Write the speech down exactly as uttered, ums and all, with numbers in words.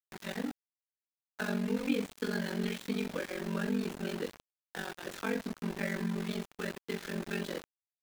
And uh, movie is still an industry where money is made. Uh, it's hard to compare movies with different budgets.